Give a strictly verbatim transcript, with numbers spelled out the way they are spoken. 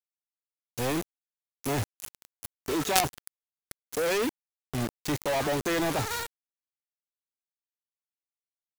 đấy này tự cho đấy chỉ có bóng tên thôi ta